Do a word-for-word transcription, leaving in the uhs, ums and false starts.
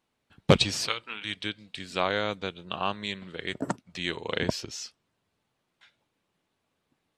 But he certainly didn't desire that an army invade the oasis.